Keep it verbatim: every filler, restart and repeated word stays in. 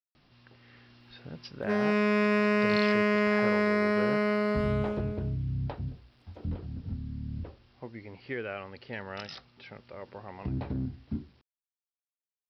So that's that. Demonstrate the pedal a little bit. Hope you can hear that on the camera. I turn up the upper harmonic.